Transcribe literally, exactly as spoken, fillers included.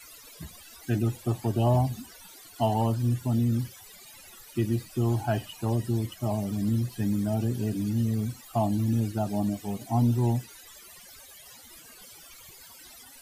به لطف خدا آغاز می‌کنیم دویست و هشتاد و چهارمین سمینار علمی کانون زبان قرآن رو